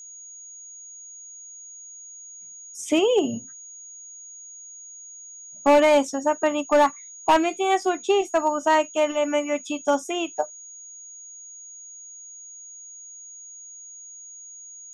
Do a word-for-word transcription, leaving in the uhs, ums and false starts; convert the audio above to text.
Sí, por eso esa película también tiene su chiste, porque sabes que él es medio chistosito.